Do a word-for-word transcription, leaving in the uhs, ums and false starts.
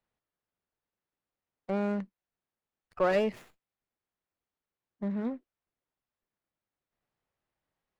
إمم، كويس. اهم.